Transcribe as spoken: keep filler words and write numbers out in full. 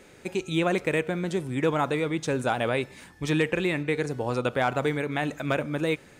कि ये वाले करियर पे मैं जो वीडियो बनाते हुए अभी चल जा रहे हैं भाई, मुझे लिटरली अंडरटेकर से बहुत ज़्यादा प्यार था भाई मेरे, मैं मतलब